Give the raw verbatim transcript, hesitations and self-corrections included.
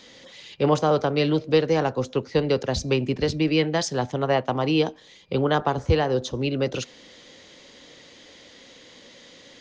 Hemos dado también luz verde a la construcción de otras veintitrés viviendas en la zona de Atamaría, en una parcela de ocho mil metros